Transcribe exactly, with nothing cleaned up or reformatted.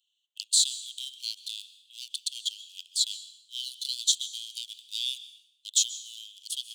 So you do have to, you have to touch on that. So we are college football, having to play, but you will, if you